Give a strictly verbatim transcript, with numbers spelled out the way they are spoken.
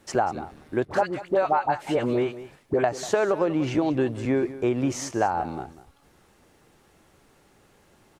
l'islam. Le traducteur a affirmé que la seule religion de Dieu est l'islam.